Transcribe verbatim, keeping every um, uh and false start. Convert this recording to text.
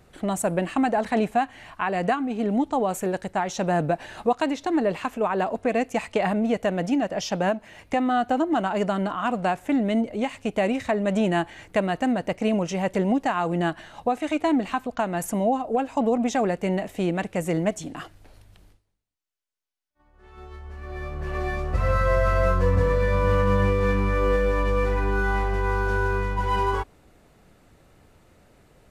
ناصر بن حمد الخليفة على دعمه المتواصل لقطاع الشباب. وقد اشتمل الحفل على أوبريت يحكي أهمية مدينة الشباب، كما تضمن أيضا عرض فيلم يحكي تاريخ المدينة، كما تم تكريم الجهات المتعاونة. وفي ختام الحفل قام سموه والحضور بجولة في مركز المدينة.